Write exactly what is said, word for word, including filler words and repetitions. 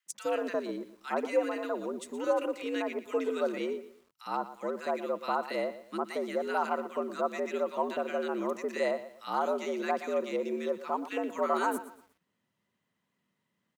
ಸ್ಟೋರಲ್ಲಿ ಅಡಿಗೆ ಮನೆನ ಒಂಚೂರಾದ್ರೂ ಕ್ಲೀನ್ ಆಗಿ ಇಟ್ಕೊಂಡಿಲ್ವಲ್ರಿ? ಆ ಕೊಳಕಾಗಿರೋ ಪಾತ್ರೆ ಮತ್ತೆ ಎಲ್ಲ ಹರಡ್ಕೊಂಡು ಗಬ್ಬೆದಿರೋ ಕೌಂಟರ್ಗಳನ್ನ ನೋಡ್ತಿದ್ರೆ ಆರೋಗ್ಯ ಇಲಾಖೆಯವರಿಗೆ ನಿಮ್ಮ ಮೇಲೆ ಕಂಪ್ಲೇಂಟ್ ಕೊಡೋಣ.